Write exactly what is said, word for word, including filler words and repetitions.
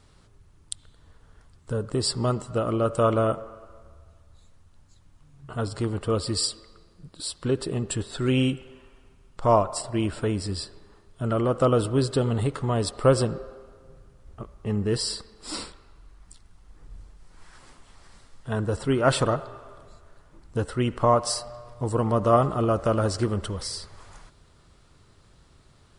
that this month that Allah Ta'ala has given to us is split into three parts, three phases. And Allah Ta'ala's wisdom and hikmah is present in this. And the three ashra, the three parts of Ramadan, Allah Ta'ala has given to us.